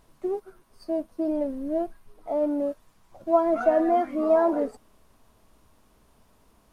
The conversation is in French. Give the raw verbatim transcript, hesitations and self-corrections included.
Tout ce qu'il veut, elle ne croit jamais rien de ça.